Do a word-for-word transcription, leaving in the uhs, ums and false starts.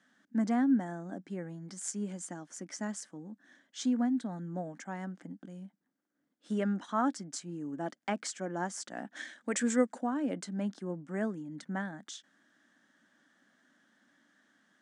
Madame Mel appearing to see herself successful, she went on more triumphantly. He imparted to you that extra luster which was required to make you a brilliant match.